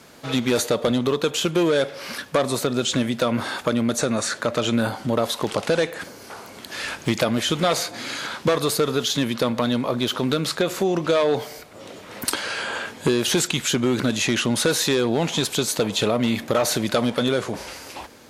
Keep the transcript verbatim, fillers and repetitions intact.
Miasta panią Dorotę Przybyłę. Bardzo serdecznie witam panią mecenas Katarzynę Morawską-Paterek. Witamy wśród nas. Bardzo serdecznie witam panią Agnieszkę Dębskę-Furgał. Wszystkich przybyłych na dzisiejszą sesję, łącznie z przedstawicielami prasy. Witamy panie Lechu.